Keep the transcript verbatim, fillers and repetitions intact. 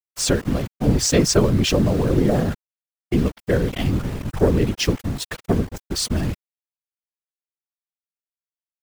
Certainly, only say so and we shall know where we are. He looked very angry, and poor Lady Chiltern was covered with dismay.